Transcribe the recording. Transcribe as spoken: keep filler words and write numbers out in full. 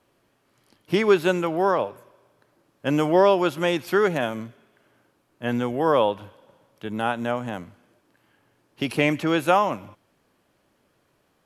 He was in the world, and the world was made through him, and the world did not know him. He came to his own,